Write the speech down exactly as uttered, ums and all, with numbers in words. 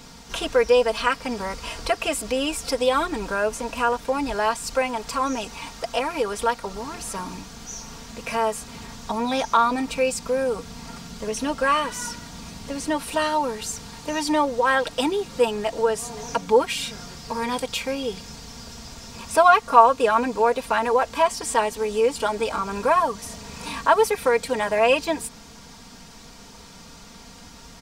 Keeper David Hackenberg took his bees to the almond groves in California last spring and told me the area was like a war zone because only almond trees grew. There was no grass, there was no flowers, there was no wild anything that was a bush or another tree. So I called the almond board to find out what pesticides were used on the almond groves. I was referred to another agency.